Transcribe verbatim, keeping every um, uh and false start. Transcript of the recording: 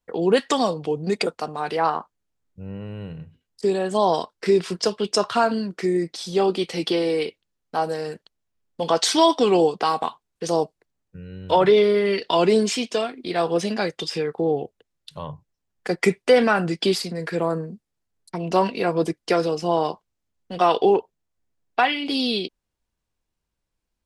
오랫동안 못 느꼈단 말이야. 음. 그래서 그 북적북적한 그 기억이 되게 나는 뭔가 추억으로 남아. 그래서 음. 어릴, 어린 시절이라고 생각이 또 들고, 어. 그러니까 그때만 느낄 수 있는 그런 감정이라고 느껴져서 뭔가 오, 빨리